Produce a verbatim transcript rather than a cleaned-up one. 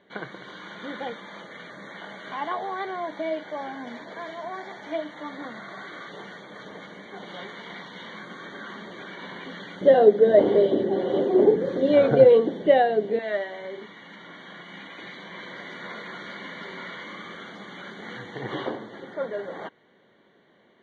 He's like, I don't want to take one. I don't want to take one. So good, baby. You're doing so good. This one doesn't